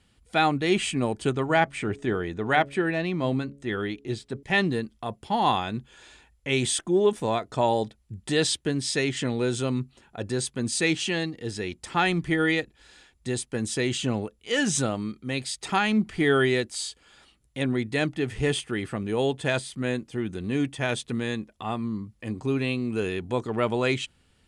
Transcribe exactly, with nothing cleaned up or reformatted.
foundational to the rapture theory. The rapture at any moment theory is dependent upon a school of thought called dispensationalism. A dispensation is a time period. Dispensationalism makes time periods in redemptive history from the Old Testament through the New Testament, um, including the book of Revelation,